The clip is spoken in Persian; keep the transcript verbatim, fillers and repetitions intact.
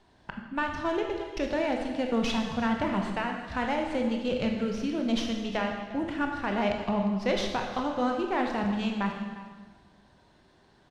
مطالبتون جدای از اینکه روشن کننده هستند، خلأ زندگی امروزی رو نشون میدن، اون هم خلأ آموزش و آگاهی در زمینه مطالب